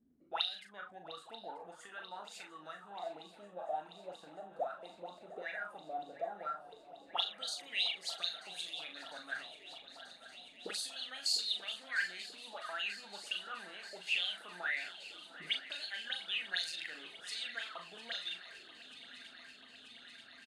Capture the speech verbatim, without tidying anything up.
आज मैं अपने दोस्तों को रसूल अल्लाह सल्लल्लाहु अलैहि वसल्लम का एक बहुत ही प्यारा फरमान बताऊंगा और दोस्तों ने इस पर तफसील अमल करना है। रसूल अल्लाह सल्लल्लाहु अलैहि वसल्लम ने इरशाद फरमाया, जिन पर अल्लाह भी नाज़िल करे, सैयदना अब्दुल्लाह बिन